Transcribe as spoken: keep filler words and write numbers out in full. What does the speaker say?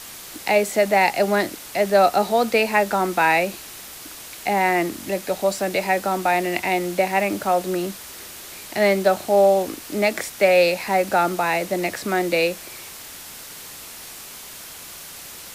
I said that it went, the a whole day had gone by, and like the whole Sunday had gone by, and, and they hadn't called me. And then the whole next day had gone by, the next Monday,